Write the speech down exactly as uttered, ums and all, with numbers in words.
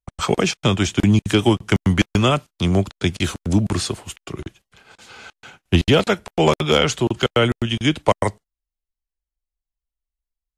охвачено, то есть никакой комбинат не мог таких выбросов устроить. Я так полагаю, что вот когда люди говорят,